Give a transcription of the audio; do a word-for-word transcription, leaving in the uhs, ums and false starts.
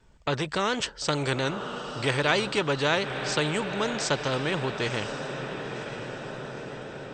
अधिकांश संघनन गहराई के बजाय संयुग्मन सतह में होते हैं।